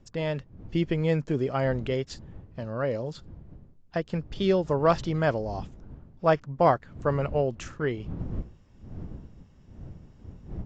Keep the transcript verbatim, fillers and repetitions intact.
stand peeping in through the iron gates and rails, I can peel the rusty metal off, like bark from an old tree.